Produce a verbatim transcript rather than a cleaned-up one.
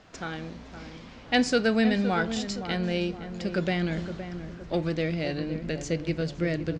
time. And so the women marched, and they took a banner over their head and that said, "Give us bread." But